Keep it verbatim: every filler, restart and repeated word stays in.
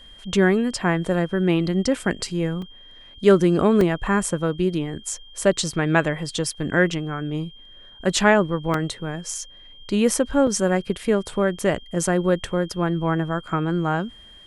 during the time that I've remained indifferent to you, yielding only a passive obedience, such as my mother has just been urging on me, a child were born to us, do you suppose that I could feel towards it as I would towards one born of our common love?